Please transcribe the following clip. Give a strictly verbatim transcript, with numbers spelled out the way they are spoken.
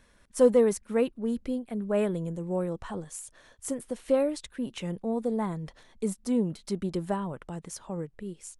So there is great weeping and wailing in the royal palace, since the fairest creature in all the land is doomed to be devoured by this horrid beast.